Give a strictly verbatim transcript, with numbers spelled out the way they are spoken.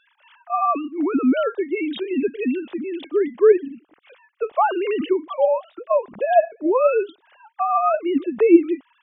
When America gained independence against Great Britain, the financial cost of that was, uh, in today's